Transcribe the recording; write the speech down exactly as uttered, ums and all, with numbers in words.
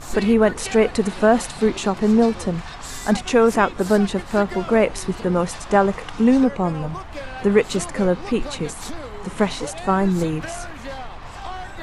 but he went straight to the first fruit shop in Milton, and chose out the bunch of purple grapes with the most delicate bloom upon them, the richest coloured peaches, the freshest vine leaves.